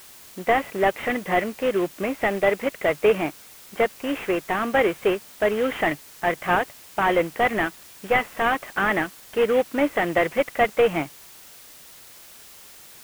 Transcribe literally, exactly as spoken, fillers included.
दस लक्षण धर्म के रूप में संदर्भित करते हैं, जबकि श्वेतांबर इसे पर्युषण अर्थात पालन करना या साथ आना के रूप में संदर्भित करते हैं।